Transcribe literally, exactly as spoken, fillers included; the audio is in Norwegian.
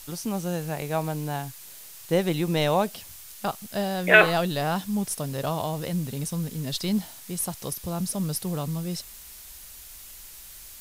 Og så sier jeg, ja, men det vil jo vi også. Ja, eh, vi er alle motstandere av endring sånn innerst inn. Vi setter oss på de samme stolene når vi